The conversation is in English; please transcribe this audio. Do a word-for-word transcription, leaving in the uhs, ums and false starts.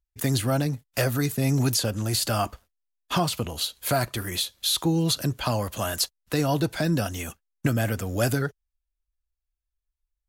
things running, everything would suddenly stop. Hospitals, factories, schools, and power plants, they all depend on you. No matter the weather,